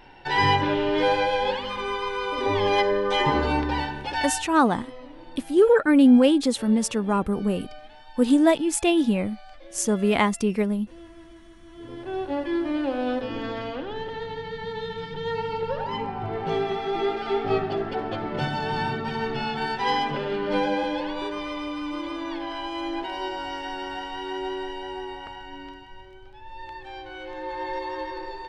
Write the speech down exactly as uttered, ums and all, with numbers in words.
Estrella, if you were earning wages from Mister Robert Wade, would he let you stay here? Sylvia asked eagerly.